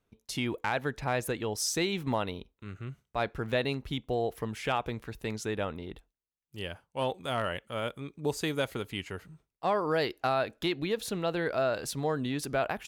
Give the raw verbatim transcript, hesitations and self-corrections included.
to advertise that you'll save money mm-hmm. by preventing people from shopping for things they don't need. Yeah. Well, all right. Uh, we'll save that for the future. All right. Uh, Gabe, we have some other, uh, some more news about actually